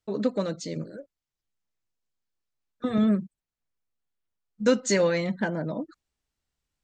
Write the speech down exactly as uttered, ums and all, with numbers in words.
どこのチーム？うんうん。どっち応援派なの？